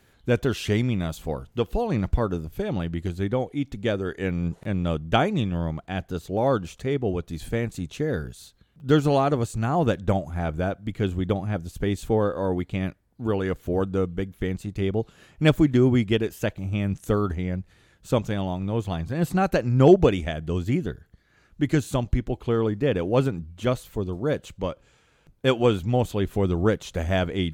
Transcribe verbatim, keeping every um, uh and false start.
that they're shaming us for. The falling apart of the family because they don't eat together in, in the dining room at this large table with these fancy chairs. There's a lot of us now that don't have that because we don't have the space for it or we can't really afford the big fancy table. And if we do, we get it secondhand, third hand, something along those lines. And it's not that nobody had those either because some people clearly did. It wasn't just for the rich, but it was mostly for the rich to have a